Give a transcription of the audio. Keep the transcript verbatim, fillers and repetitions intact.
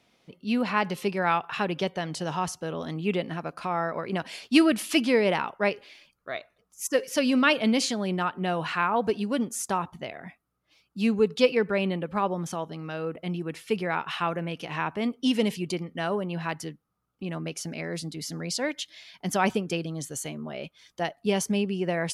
you had to figure out how to get them to the hospital and you didn't have a car, or, you know, you would figure it out. Right. Right. So, so you might initially not know how, but you wouldn't stop there. You would get your brain into problem solving mode and you would figure out how to make it happen, even if you didn't know and you had to, you know, make some errors and do some research. And so I think dating is the same way, that yes, maybe there are